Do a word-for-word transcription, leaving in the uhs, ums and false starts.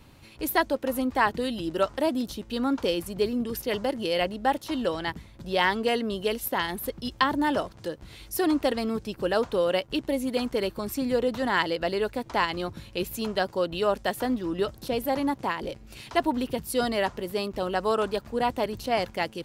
È stato presentato il libro Radici piemontesi dell'industria alberghiera di Barcellona di Ángel Miguel Sanz e Arnalot. Sono intervenuti con l'autore il presidente del Consiglio regionale Valerio Cattaneo e il sindaco di Orta San Giulio Cesare Natale. La pubblicazione rappresenta un lavoro di accurata ricerca che